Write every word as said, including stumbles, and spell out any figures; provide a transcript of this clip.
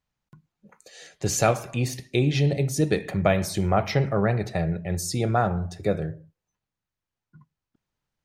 The Southeast Asian exhibit combines Sumatran orangutan and siamang together.